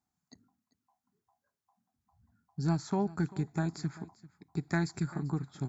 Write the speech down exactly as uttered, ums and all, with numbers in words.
засолка китайских огурцов